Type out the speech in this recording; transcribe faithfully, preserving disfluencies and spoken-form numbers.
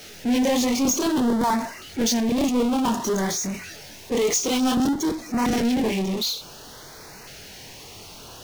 Mientras registran el lugar, los anillos vuelven a activarse, pero extrañamente van a ir ellos.